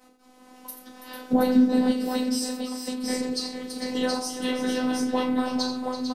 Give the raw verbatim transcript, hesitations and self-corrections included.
One night, one secret, the Australian one night, one night.